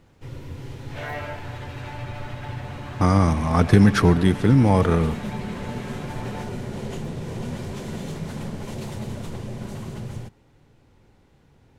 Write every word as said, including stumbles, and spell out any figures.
हाँ, आधे में छोड़ दी फिल्म और